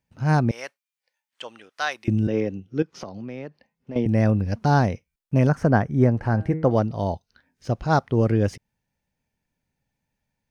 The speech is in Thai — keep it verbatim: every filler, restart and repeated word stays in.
ห้าเมตรจมอยู่ใต้ดินเลนลึกสองเมตรในแนวเหนือใต้ในลักษณะเอียงทางทิศตะวันออกสภาพตัวเรือ